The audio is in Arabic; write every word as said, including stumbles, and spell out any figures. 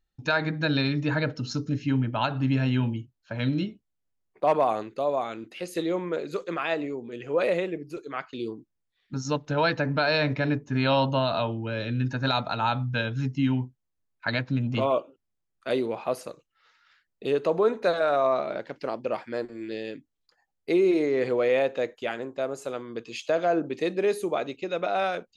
ممتعة جدا لان دي حاجة بتبسطني في يومي، بعدي بيها يومي، فاهمني؟ طبعا طبعا، تحس اليوم زق معاه، اليوم الهوايه هي اللي بتزق معاك اليوم. بالظبط. هوايتك بقى ايا كانت رياضة او ان انت تلعب العاب فيديو، حاجات من دي. اه، ايوه حصل. إيه طب وانت يا كابتن عبد الرحمن، ايه هواياتك؟ يعني انت مثلا بتشتغل بتدرس وبعد كده بقى